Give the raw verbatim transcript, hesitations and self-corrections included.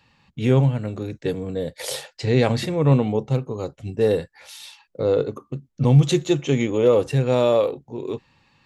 이용하는 거기 때문에 제 양심으로는 못할 것 같은데 어, 너무 직접적이고요. 제가 그